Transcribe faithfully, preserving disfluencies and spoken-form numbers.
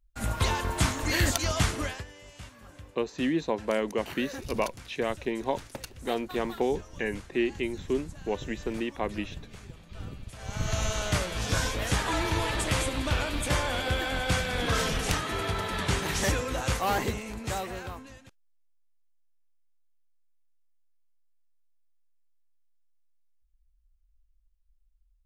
A series of biographies about Chia Keng Hock, Gan Thiam Poh and Tay Eng Soon was recently published.